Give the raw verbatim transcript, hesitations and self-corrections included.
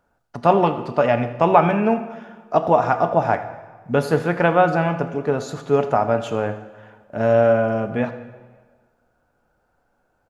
تطلع تط- يعني تطلع منه اقوى ح- اقوى حاجه. بس الفكره بقى زي ما انت بتقول كده، السوفت وير تعبان شويه. آه